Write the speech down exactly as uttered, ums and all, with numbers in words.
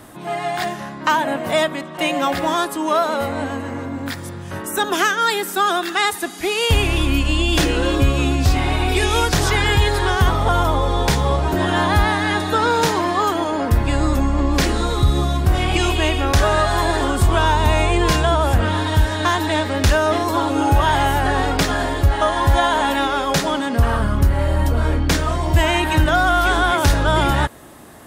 Out of everything I once was, somehow you saw a masterpiece. You changed my whole life. Ooh, you, you made my roads right, Lord. I never know why. Oh God, I wanna know.